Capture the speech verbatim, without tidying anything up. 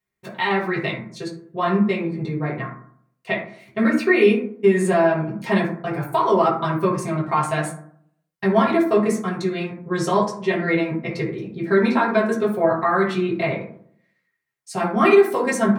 everything. It's just one thing you can do right now. Okay. Number three is um, kind of like a follow-up on focusing on the process. I want you to focus on doing result-generating activity. You've heard me talk about this before, R G A. So I want you to focus on